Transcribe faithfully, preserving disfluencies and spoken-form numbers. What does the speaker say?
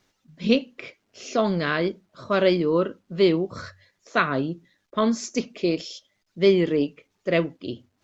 mhic, llongau, chwaraewr, fuwch, thai, pon sticyll, feurig, drewgi